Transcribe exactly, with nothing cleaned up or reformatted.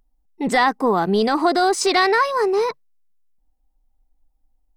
雑魚は身の程を知らないわね。